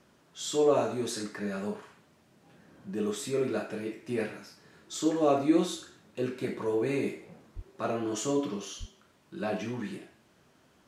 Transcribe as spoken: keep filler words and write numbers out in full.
Solo a Dios el Creador de los cielos y las tierras. Solo a Dios el que provee para nosotros la lluvia.